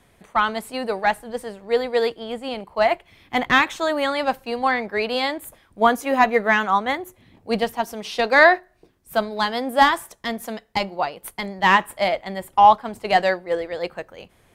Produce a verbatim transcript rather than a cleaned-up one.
I promise you the rest of this is really, really easy and quick. And actually, we only have a few more ingredients. Once you have your ground almonds, we just have some sugar, some lemon zest, and some egg whites. And that's it. And this all comes together really, really quickly.